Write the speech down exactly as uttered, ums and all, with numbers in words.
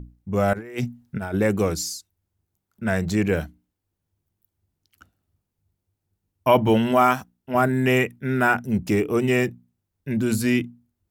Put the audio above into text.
Buhari na Lagos, Nigeria. Ọ bụ nwa nwanne nna nke onye nduzi